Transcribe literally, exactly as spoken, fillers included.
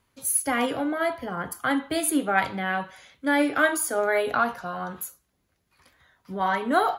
Stay on my plant. I'm busy right now. No, I'm sorry, I can't. Why not?